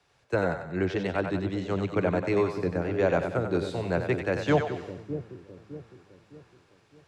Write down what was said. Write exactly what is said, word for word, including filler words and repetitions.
Le général de division Nicolas Mathéos est arrivé à la fin de son affectation.